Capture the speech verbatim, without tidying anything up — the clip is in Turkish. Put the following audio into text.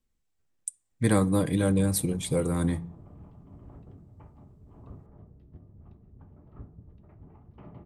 Biraz daha ilerleyen süreçlerde hani